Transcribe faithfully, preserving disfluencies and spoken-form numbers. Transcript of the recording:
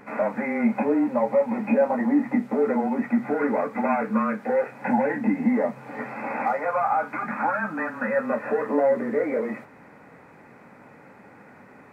V three, November, Germany, Whiskey, Portable, Whiskey forty-one, flight nine four twenty here. I have a, a good friend in, in the Fort Lauderdale area.